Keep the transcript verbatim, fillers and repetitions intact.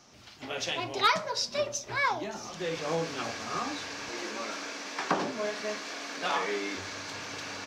En wij zijn Hij gewoon... draait nog steeds uit. Ja, deze hoor ik nou gehaald. Goedemorgen. Goedemorgen. Nou. Hey.